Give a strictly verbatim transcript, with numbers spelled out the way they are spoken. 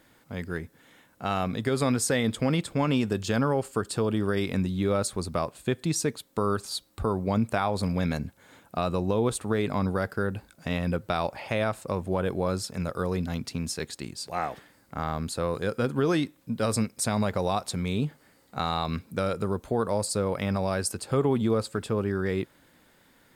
I agree. Um, it goes on to say in twenty twenty, the general fertility rate in the U S was about fifty-six births per one thousand women, uh, the lowest rate on record and about half of what it was in the early nineteen sixties. Wow. Um, so it, that really doesn't sound like a lot to me. Um, the, the report also analyzed the total U S fertility rate